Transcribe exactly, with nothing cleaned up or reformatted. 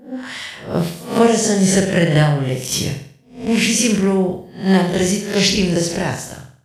fără să ni se predea o lecție. Pur și simplu ne-am trezit că știm despre asta.